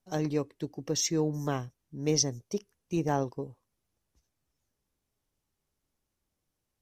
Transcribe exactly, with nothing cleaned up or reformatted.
el lloc d'ocupació humà més antic d'Hidalgo.